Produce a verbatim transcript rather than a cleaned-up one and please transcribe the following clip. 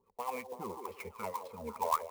Only two Mister Jones in the car.